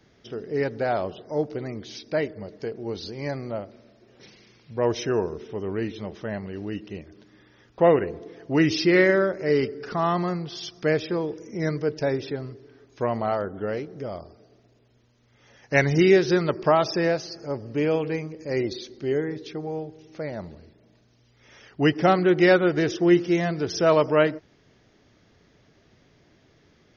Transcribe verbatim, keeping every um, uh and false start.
Ed Dow's opening statement that was in the brochure for the Regional Family Weekend. Quoting, "We share a common special invitation from our great God. And He is in the process of building a spiritual family. We come together this weekend to celebrate